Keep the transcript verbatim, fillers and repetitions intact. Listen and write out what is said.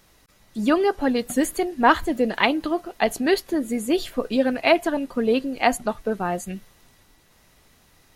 Die junge Polizistin machte den Eindruck, als müsste sie sich vor ihren älteren Kollegen erst noch beweisen.